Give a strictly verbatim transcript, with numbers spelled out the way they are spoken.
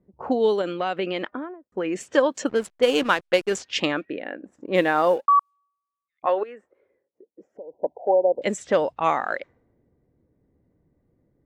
cool and loving, and honestly, still to this day, my biggest champions, you know, always so supportive and still are.